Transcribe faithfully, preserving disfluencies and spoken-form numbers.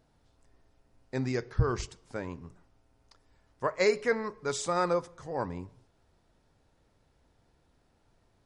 in the accursed thing. For Achan the son of Carmi